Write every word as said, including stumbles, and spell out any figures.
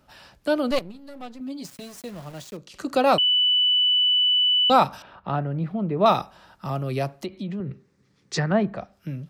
なのでみんな真面目に先生の話を聞くからがあの日本ではあのやっているんじゃないか、うん、